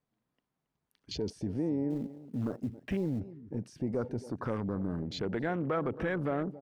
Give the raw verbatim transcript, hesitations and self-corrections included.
שהסיבים מאיטים את ספיגת הסוכר במים. שהדגן בא בטבע